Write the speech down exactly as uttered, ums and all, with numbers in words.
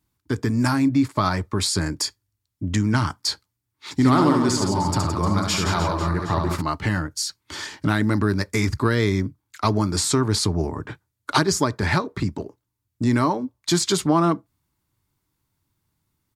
that the ninety-five percent do not. You know, I learned this a long time ago. I'm not sure how I learned it, probably from my parents. And I remember in the eighth grade, I won the service award. I just like to help people, you know, just, just want to